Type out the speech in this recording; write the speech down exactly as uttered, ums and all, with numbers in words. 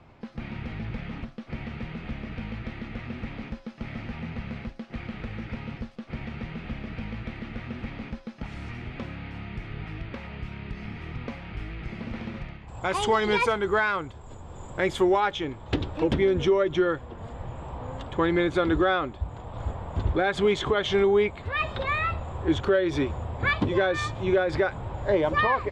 That's twenty minutes underground. Thanks for watching. Hope you enjoyed your twenty minutes underground. Last week's question of the week is crazy. You guys, you guys got. Hey, I'm talking.